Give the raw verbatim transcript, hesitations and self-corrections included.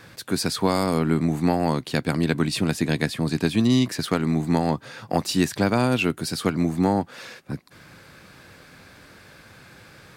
Que ça soit le mouvement qui a permis l'abolition de la ségrégation aux États-Unis, que ce soit le mouvement anti-esclavage, que ce soit le mouvement...